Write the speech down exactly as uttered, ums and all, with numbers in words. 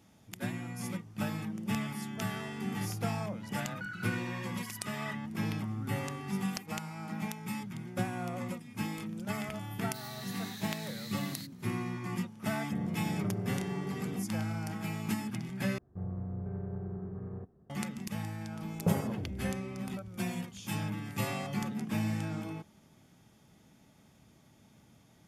Dance the planets round the stars that wear sparkle loves to fly. Ballerina flies to heaven through the crack in the golden sky. Hey, falling down, paper mansion falling down.